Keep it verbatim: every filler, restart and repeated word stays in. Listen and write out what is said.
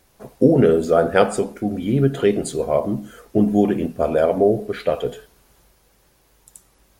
ohne sein Herzogtum je betreten zu haben, und wurde in Palermo bestattet.